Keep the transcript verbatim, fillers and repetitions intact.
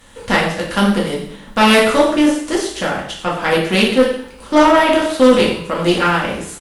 sometimes accompanied by a copious discharge of hydrated chloride of sodium from the eyes.